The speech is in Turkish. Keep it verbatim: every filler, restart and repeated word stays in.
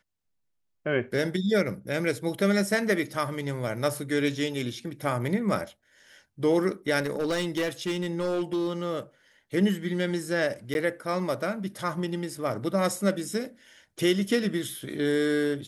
Evet. Ben biliyorum. Emre, muhtemelen sen de bir tahminin var. Nasıl göreceğine ilişkin bir tahminin var. Doğru, yani olayın gerçeğinin ne olduğunu henüz bilmemize gerek kalmadan bir tahminimiz var. Bu da aslında bizi tehlikeli bir